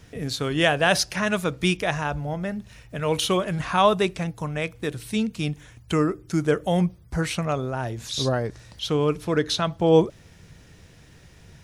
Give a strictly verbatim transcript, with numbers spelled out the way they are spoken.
And so, yeah, that's kind of a big aha moment, and also and how they can connect their thinking to to their own personal lives. Right. So, for example,